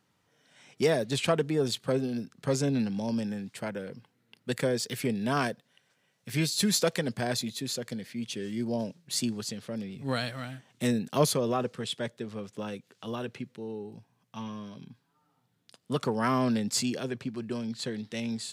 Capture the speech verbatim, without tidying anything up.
Yeah, just try to be as present, present in the moment and try to, because if you're not, if you're too stuck in the past, you're too stuck in the future, you won't see what's in front of you. Right, right. And also a lot of perspective of like, a lot of people um, look around and see other people doing certain things